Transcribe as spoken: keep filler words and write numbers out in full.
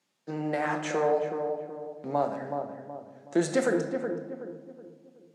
natural mother. There's different, different, different